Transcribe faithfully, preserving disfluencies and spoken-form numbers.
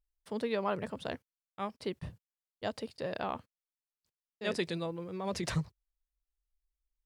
För hon tyckte om alla mina kompisar. Ja. Typ. Jag tyckte, ja. Jag tyckte inte om dem, men mamma tyckte om dem.